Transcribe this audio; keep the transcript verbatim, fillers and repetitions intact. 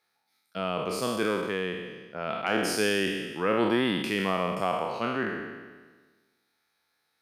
Uh, but some did okay. Uh, I'd say Rebel D came out on top one hundred